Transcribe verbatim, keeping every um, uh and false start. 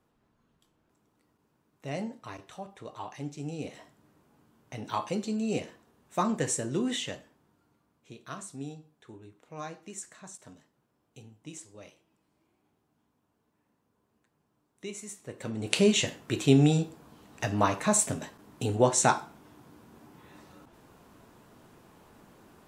Then I talked to our engineer, and our engineer found the solution. He asked me to reply this customer in this way. This is the communication between me and my customer in WhatsApp.